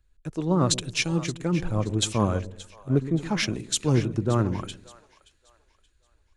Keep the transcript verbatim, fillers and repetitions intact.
At the last, a charge of gunpowder was fired, and the concussion exploded the dynamite.